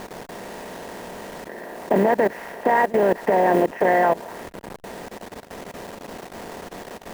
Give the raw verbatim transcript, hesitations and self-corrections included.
Another fabulous day on the trail.